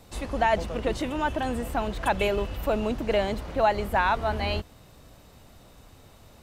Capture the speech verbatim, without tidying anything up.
Dificuldade porque eu tive uma transição de cabelo que foi muito grande, porque eu alisava, né?